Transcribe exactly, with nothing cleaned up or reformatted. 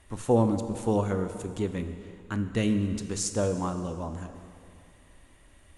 performance before her of forgiving and deigning to bestow my love on her.